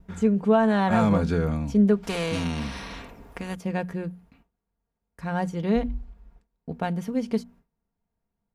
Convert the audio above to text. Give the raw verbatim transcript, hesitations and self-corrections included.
지금 구하나라고. 아, 맞아요. 진돗개. 음. 그래서 제가 그 강아지를 오빠한테 소개시켜